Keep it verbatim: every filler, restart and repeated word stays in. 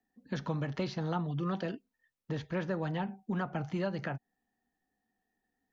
es converteix en l'amo d'un hotel després de guanyar una partida de cartes.